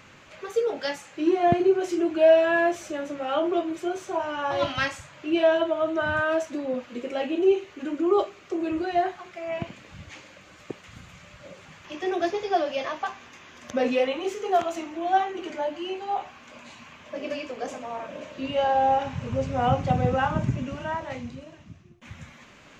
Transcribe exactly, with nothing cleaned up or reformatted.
Masih nugas? Iya, ini masih nugas. Yang semalam belum selesai. Oh, Mas? Iya, Bang Mas. Duh, dikit lagi nih. Duduk dulu, tungguin gue ya. Oke. Itu nugasnya tinggal bagian apa? Bagian ini sih tinggal kesimpulan, dikit lagi kok. Bagi-bagi tugas sama orang. Iya, gue semalam capek banget tiduran, anjir.